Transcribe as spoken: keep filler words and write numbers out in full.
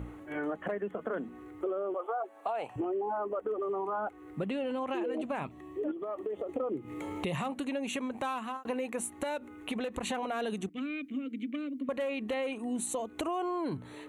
Thầy được sắp trần. Halo, Pak Sam. Oi. Mana badu nonora. Badu nonora na jubab. Jubab de sắp trần. Te hang tu kinang syamta kani ke step ki boleh persang mana lagi jubab ha jubab kepada dai usok trun.